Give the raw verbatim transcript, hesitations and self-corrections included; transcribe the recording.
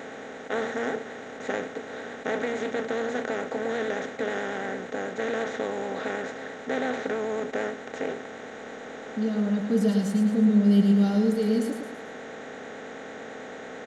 Ajá, exacto. Al principio todo sacaba como de las plantas, de las hojas, de la fruta, sí. Y ahora pues ya hacen como derivados de eso.